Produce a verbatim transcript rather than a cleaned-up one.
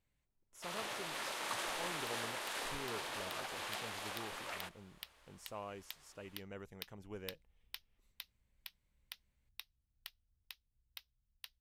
Southampton kind of on the next tier of club, I guess, in terms of resources and, and, and size, stadium, everything that comes with it.